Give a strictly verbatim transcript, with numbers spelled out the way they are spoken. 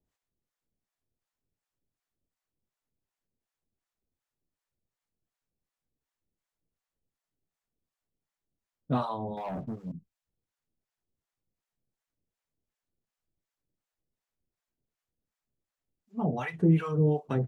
ああ、うん。まあ、割といろいろ、はい、